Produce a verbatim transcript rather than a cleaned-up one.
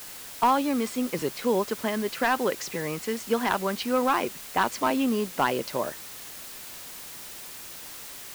All you're missing is a tool to plan the travel experiences you'll have once you arrive. That's why you need Viator.